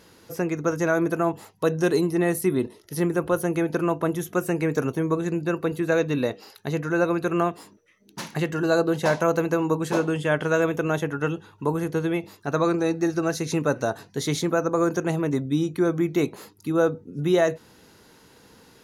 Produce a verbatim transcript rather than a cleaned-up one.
पदसंख्येची पदाचे नाव मित्रांनो पदवीधर इंजिनियर सिव्हिल. त्याच्या मित्रांनो पदसंख्या मित्रांनो पंचवीस पदसंख्या मित्रांनो तुम्ही बघू शकता मित्रांनो पंचवीस जागा दिलेल्या आहे. अशा टोटल जागा मित्रांनो अशा टोटल जागा दोनशे अठरा होता मित्रांनो बघू शकता दोनशे अठरा जागा मित्रांनो अशा टोटल बघू शकता तुम्ही. आता बघा दिली तुम्हाला शैक्षणिक पात्रता तर शैक्षणिक पात्रता बघा मित्रांनो ह्यामध्ये बी किंवा बी टेक किंवा बी आय